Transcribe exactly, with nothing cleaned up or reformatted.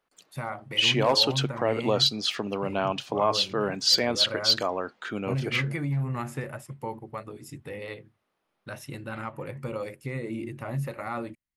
She also took private lessons from the renowned philosopher and Sanskrit scholar Kuno Bueno, yo creo Fischer. que vi uno hace, hace poco cuando visité la hacienda Nápoles, pero es que y- estaba encerrado y